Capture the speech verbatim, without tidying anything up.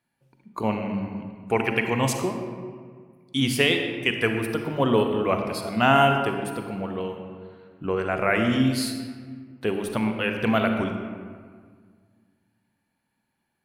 Con, porque te conozco y sé que te gusta como lo, lo artesanal, te gusta como lo, lo de la raíz, te gusta el tema de la cultura.